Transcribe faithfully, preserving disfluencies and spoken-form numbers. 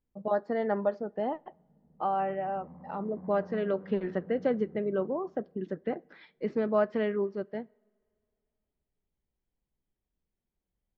बहुत सारे नंबर्स होते हैं। और अ, हम लोग बहुत सारे लोग खेल सकते हैं, चाहे जितने भी लोग हो सब खेल सकते हैं। इसमें बहुत सारे रूल्स होते हैं।